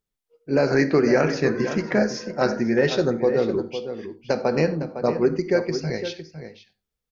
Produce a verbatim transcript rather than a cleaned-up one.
Les editorials científiques es divideixen en quatre grups, depenent de la política que segueixen.